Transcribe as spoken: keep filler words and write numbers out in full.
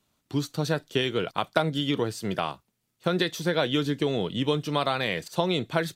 부스터샷 계획을 앞당기기로 했습니다. 현재 추세가 이어질 경우 이번 주말 안에 성인 팔십